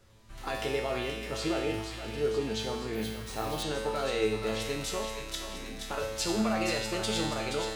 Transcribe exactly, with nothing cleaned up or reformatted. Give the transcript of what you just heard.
¿A qué le va bien? Nos iba bien, dentro del club nos iba muy bien. Estábamos en la época de, de ascenso, para, según para qué de ascenso, según para qué no.